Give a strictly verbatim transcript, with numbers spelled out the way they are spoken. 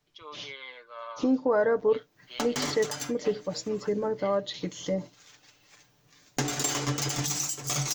Тийнхүү орой бүр нэг жишээ тогтмол хийх болсон цэрмааг зовоож эхэллээ.